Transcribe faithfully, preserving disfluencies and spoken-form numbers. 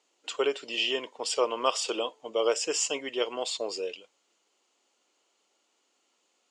La toilette ou d'hygiène concernant Marcelin embarrassait singulièrement son zèle.